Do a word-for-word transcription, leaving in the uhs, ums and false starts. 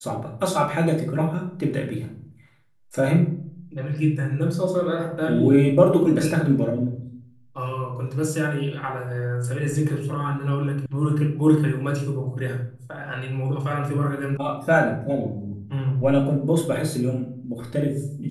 صعبة، أصعب حاجة تكرهها تبدأ بيها. فاهم؟ جميل جدا. النبي صلى الله عليه وسلم قال قال وبرضه كنت قال- بستخدم برامج. اه كنت بس يعني على سبيل الذكر بسرعه ان انا اقول لك بورك بورك لامتك بكورها، فيعني الموضوع فعلا فيه بركه جامده. اه فعلا فعلا. امم. وانا كنت بص بحس اليوم مختلف